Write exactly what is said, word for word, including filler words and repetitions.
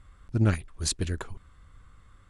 The night was bitter cold.